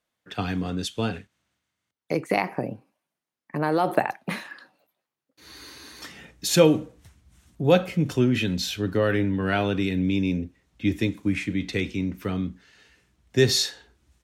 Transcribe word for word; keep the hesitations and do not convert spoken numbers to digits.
time on this planet. Exactly. And I love that. So what conclusions regarding morality and meaning do you think we should be taking from this